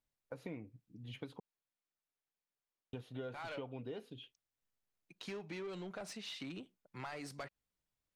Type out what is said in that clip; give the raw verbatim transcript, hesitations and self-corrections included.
Assim, despesa. Já se- já assistiu Cara, algum desses? Kill Bill eu nunca assisti, mas